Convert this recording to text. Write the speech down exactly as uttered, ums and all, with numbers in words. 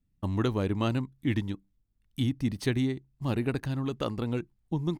നമ്മുടെ വരുമാനം ഇടിഞ്ഞു! ഈ തിരിച്ചടിയെ മറികടക്കാനുള്ള തന്ത്രങ്ങൾ ഒന്നും